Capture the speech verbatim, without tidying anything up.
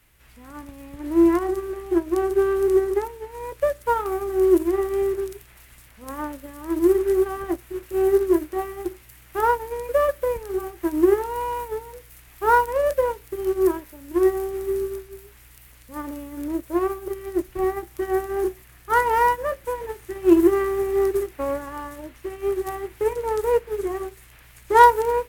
Tennessee man, before I see that finger we can go. Seven